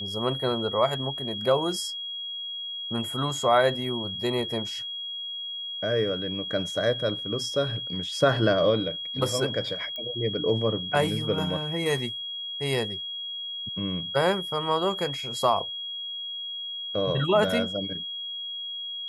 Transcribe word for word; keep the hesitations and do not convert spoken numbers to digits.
زمان كان الواحد ممكن يتجوز من فلوسه عادي والدنيا تمشي. ايوه، لانه كان ساعتها الفلوس سهل، مش سهله، هقول لك اللي بس هو ما كانتش الحاجه غاليه بالاوفر بالنسبه ايوه، للمصري. هي دي هي دي. امم. فاهم؟ فالموضوع كانش صعب. اه، ده دلوقتي. زمان.